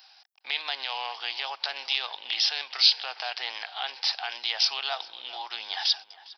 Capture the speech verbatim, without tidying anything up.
behin baino gehiagotan dio gizonen prostataren antz handia zuela guruinaz.